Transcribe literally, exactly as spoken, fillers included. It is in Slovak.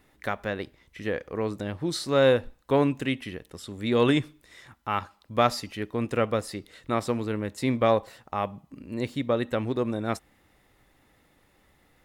kapely. Čiže rôzne husle, kontry, čiže to sú violy a basy, čiže kontrabasy. No a samozrejme cymbal a nechýbali tam hudobné nástroje.